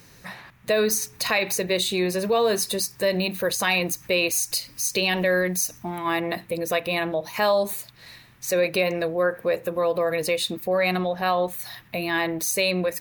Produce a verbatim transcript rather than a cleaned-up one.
those types of issues, as well as just the need for science-based standards on things like animal health. So again, the work with the World Organization for Animal Health, and same with